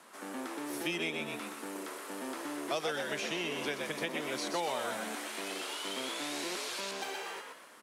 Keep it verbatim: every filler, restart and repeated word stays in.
feeding other machines and continuing to score.